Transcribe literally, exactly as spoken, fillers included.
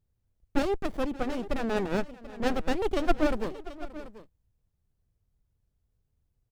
பைப்பை சரி பண்ண இத்தனை நாள் நாங்க தண்ணிக்கு எங்க போறது?